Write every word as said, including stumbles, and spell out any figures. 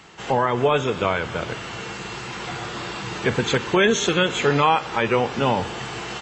or I was a diabetic. If it's a coincidence or not, I don't know.